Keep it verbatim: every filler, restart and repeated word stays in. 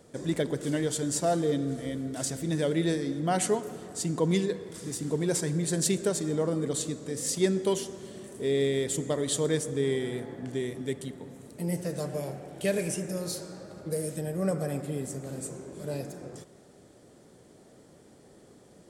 Se aplica el cuestionario censal en, en, hacia fines de abril y mayo, cinco mil, de cinco mil a seis mil censistas y del orden de los setecientos eh, supervisores de, de, de equipo. En esta etapa, ¿qué requisitos debe tener uno para inscribirse para, eso, para esto?